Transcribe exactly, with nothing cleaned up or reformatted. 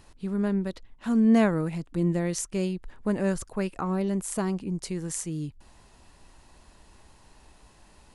He remembered how narrow had been their escape when Earthquake Island sank into the sea.